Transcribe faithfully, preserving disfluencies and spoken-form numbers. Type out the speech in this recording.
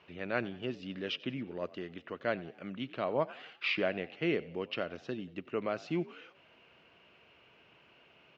هێنانی هێزی لەشکری وڵاتە یەکگرتووەکانی ئەمریکاوە شیانێک هەیە بۆ چارەسەری دیپلۆماسی و